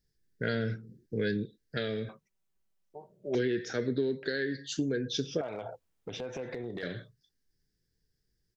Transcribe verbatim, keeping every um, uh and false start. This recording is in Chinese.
那我们呃，我也差不多该出门吃饭了，我下次再跟你聊。